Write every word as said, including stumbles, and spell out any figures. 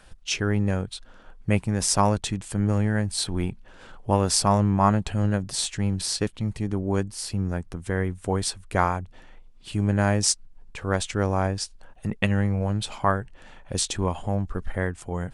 cheery notes, making the solitude familiar and sweet, while the solemn monotone of the stream sifting through the woods seemed like the very voice of God, humanized, terrestrialized, and entering one's heart as to a home prepared for it.